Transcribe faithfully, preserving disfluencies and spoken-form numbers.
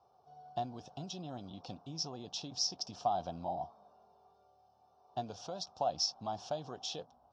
And with engineering you can easily achieve sixty-five and more. And the first place, my favorite ship,